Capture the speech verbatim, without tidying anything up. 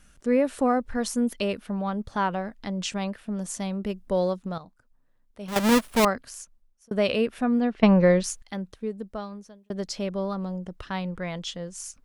Three or four persons ate from one platter and drank from the same big bowl of milk. They had no forks, so they ate from their fingers and threw the bones under the table among the pine branches.